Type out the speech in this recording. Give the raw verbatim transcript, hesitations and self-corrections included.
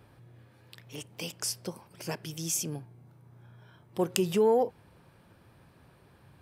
El texto, rapidísimo. Porque yo